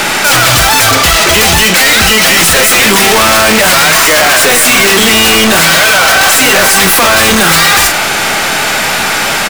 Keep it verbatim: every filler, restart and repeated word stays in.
Sexy Luana, sexy Elena, así las Faina.